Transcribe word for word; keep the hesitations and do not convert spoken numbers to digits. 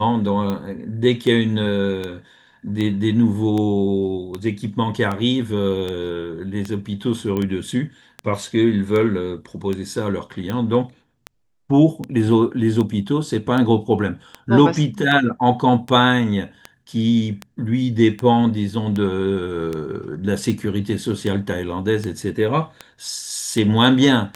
Dans, dès qu'il y a une, euh, des, des nouveaux équipements qui arrivent, euh, les hôpitaux se ruent dessus parce qu'ils veulent euh, proposer ça à leurs clients. Donc, pour les, les hôpitaux, c'est pas un gros problème. Bon, L'hôpital bah, en campagne qui, lui, dépend, disons, de, de la sécurité sociale thaïlandaise, et cetera, c'est moins bien.